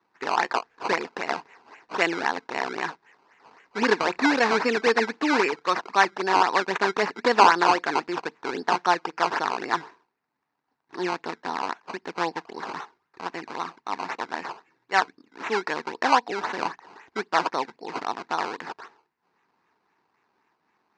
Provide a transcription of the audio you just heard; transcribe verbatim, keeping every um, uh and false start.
jo aika selkeä sen jälkeen. Ja hirveä kiirehän siinä tietenkin tuli, koska kaikki nämä oikeastaan kevään aikana pistettiin tämä kaikki kasaan. Ja, ja tota, sitten toukokuussa ravintola avasi ovensa ja sulkeutui elokuussa ja nyt taas toukokuussa avataan uudestaan.